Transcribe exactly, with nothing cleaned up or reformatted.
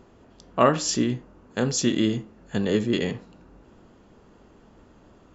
R C M C E and A V A